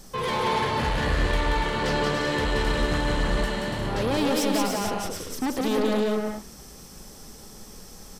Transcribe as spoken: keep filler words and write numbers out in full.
А я ее всегда смотрела.